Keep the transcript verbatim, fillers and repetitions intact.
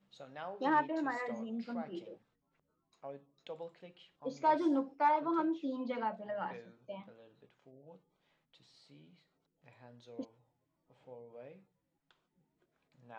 So now we यहाँ पे हमारा ड्रीम कंप्लीट है. I'll double click on इसका जो नुक्ता है वो हम तीन जगह पे लगा सकते हैं. A little bit forward to see the hands are far away. Now